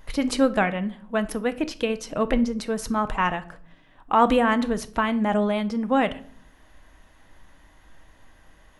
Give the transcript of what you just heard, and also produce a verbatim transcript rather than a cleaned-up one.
into a garden, whence a wicket gate opened into a small paddock. All beyond was fine meadow land and wood.